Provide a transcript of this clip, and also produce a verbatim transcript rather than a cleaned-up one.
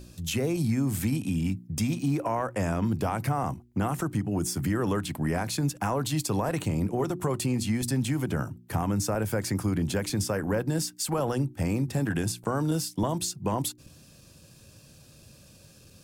J U V E D E R M dot com. Not for people with severe allergic reactions, allergies to lidocaine, or the proteins used in Juvederm. Common side effects include injection site redness, swelling, pain, tenderness, firmness, lumps, bumps,